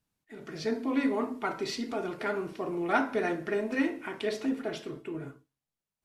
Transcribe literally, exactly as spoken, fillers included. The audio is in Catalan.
El present polígon participa del cànon formulat per a emprendre aquesta infraestructura.